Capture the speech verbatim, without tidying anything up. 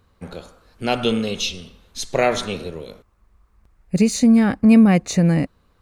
на Донеччині. Справжній герой. Рішення Німеччини